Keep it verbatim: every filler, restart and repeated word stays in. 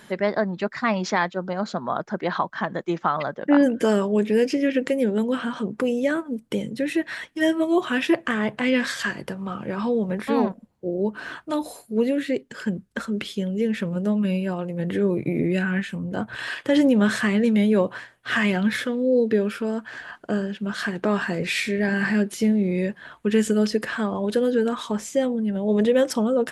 随便呃你就看一下，就没有什么特别好看的地方了，对吧？是的，我觉得这就是跟你们温哥华很不一样的点，就是因为温哥华是挨挨着海的嘛，然后我们只有嗯湖，那湖就是很很平静，什么都没有，里面只有鱼啊什么的。但是你们海里面有海洋生物，比如说呃什么海豹、海狮啊，还有鲸鱼，我这次都去看了，我真的觉得好羡慕你们，我们这边从来都看。